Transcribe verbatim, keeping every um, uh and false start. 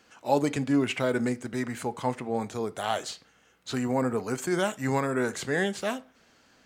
all they can do is try to make the baby feel comfortable until it dies. So you want her to live through that? You want her to experience that?